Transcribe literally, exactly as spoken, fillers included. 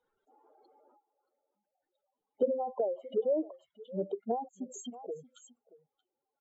Перемотай вперед на пятнадцать секунд.